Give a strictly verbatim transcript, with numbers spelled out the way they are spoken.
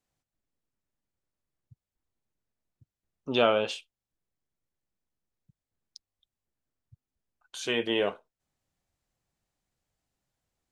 Ya ves. Sí, tío.